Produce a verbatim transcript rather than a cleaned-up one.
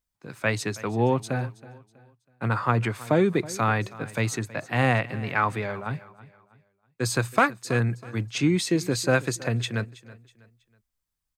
that faces the water, and a hydrophobic side that faces the air in the alveoli, the surfactant reduces the surface tension of